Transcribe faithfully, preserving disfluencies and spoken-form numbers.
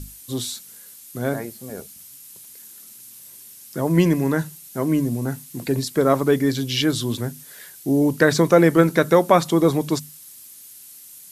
né? É isso mesmo. É o mínimo, né? É o mínimo, né? O que a gente esperava da Igreja de Jesus, né? O Terção tá lembrando que até o pastor das motocicletas